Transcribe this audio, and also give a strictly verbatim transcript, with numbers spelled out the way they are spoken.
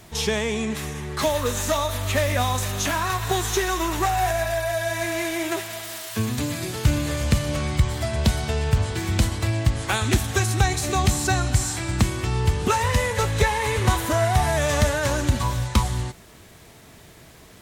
Chain chorus of chaos, chapels chill the rain. And if this makes no sense, blame the game, my friend.